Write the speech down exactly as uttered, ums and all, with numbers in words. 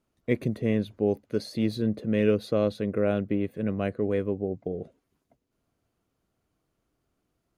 It contains both the seasoned tomato sauce and ground beef in a microwavable bowl.